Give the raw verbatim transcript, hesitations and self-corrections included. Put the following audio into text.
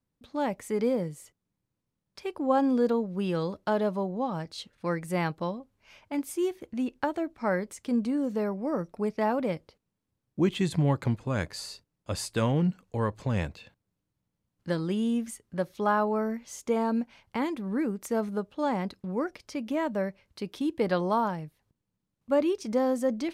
complex it is. Take one little wheel out of a watch, for example, and see if the other parts can do their work without it. Which is more complex, a stone or a plant? The leaves, the flower, stem, and roots of the plant work together to keep it alive. But each does a different